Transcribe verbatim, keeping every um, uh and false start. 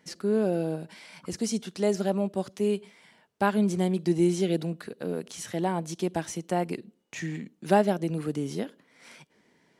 Est-ce que, euh, est-ce que si tu te laisses vraiment porter par une dynamique de désir et donc euh, qui serait là indiquée par ces tags, tu vas vers des nouveaux désirs?